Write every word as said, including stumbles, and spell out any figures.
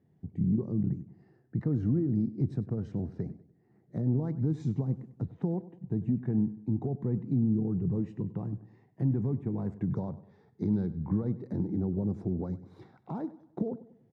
to you only, because really it's a personal thing. And like this is like a thought that you can incorporate in your devotional time and devote your life to God in a great and in a wonderful way. I caught